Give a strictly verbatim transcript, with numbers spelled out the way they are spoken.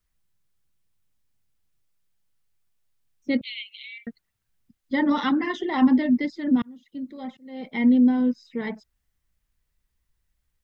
সেটাই। জানো, আমরা আসলে আমাদের দেশের মানুষ কিন্তু আসলে অ্যানিমালস রাইটস